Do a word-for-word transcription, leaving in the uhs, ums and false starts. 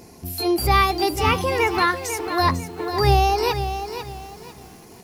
Inside the Jack in the Box, what will it